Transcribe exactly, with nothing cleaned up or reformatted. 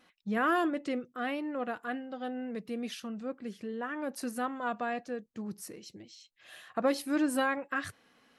Ja, mit dem einen oder anderen, mit dem ich schon wirklich lange zusammenarbeite, duze ich mich. Aber ich würde sagen,